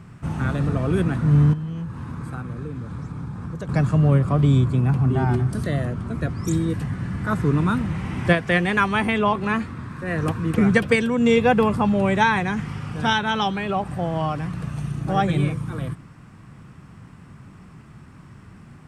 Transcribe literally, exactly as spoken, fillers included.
หาอะไรมาหล่อลื่นหน่อยสารหล่อลื่นเลยจากการขโมยเขาดีจริงนะฮอนด้าตั้งแต่ตั้งแต่ปีเก้าสิบแล้วมั้งแต่แต่แนะนำไม่ให้ล็อกนะแต่ล็อกดีถึงจะเป็นรุ่นนี้ก็โดนขโมยได้นะถ้าถ้าเราไม่ล็อกคอนะเพราะว่าเห็นอะไร